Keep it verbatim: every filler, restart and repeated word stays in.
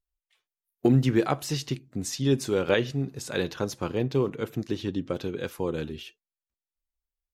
Um die beabsichtigten Ziele zu erreichen, ist eine transparente und öffentliche Debatte erforderlich.